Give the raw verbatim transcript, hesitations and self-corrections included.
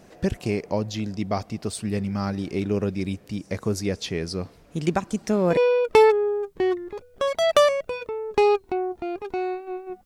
Perché oggi il dibattito sugli animali e i loro diritti è così acceso? Il dibattito